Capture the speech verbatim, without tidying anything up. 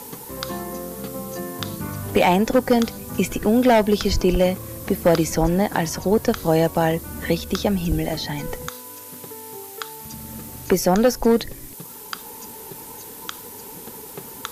Beeindruckend ist die unglaubliche Stille, bevor die Sonne als roter Feuerball richtig am Himmel erscheint. Besonders gut